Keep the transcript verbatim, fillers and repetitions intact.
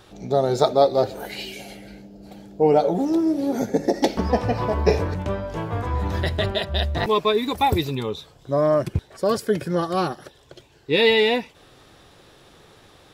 I don't know, is that that like... Oh, that... Well, but you got batteries in yours? No. So I was thinking like that. Yeah, yeah, yeah.